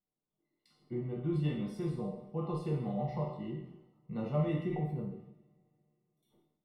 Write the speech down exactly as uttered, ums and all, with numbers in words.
Une deuxième saison potentiellement en chantier n'a jamais été confirmée.